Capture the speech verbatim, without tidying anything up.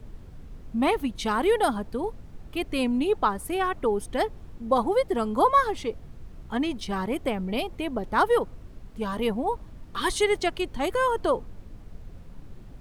મેં વિચાર્યું ન હતું કે તેમની પાસે આ ટોસ્ટર બહુવિધ રંગોમાં હશે અને જ્યારે તેમણે તે બતાવ્યું ત્યારે હું આશ્ચર્યચકિત થઈ ગયો હતો.